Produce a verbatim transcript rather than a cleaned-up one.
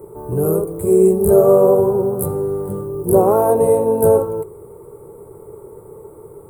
Nookie no, nani nookie.